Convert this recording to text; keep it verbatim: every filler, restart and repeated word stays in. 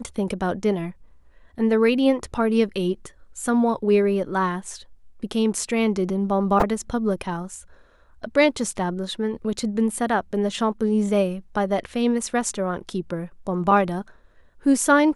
to think about dinner, and the radiant party of eight, somewhat weary at last, became stranded in Bombarda's public house, a branch establishment which had been set up in the Champs-Élysées by that famous restaurant keeper, Bombarda, whose sign